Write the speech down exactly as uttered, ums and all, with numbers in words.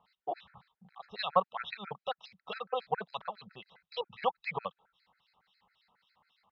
আপনি আমার পাশের লোকটা চিৎকার করে ফোনে কথা বলছে। কি বিরক্তিকর!